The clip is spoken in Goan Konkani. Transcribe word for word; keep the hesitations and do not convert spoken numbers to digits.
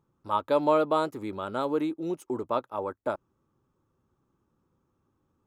म्हाका मळबांत विमानावरीं ऊंच उडपाक आवडटा.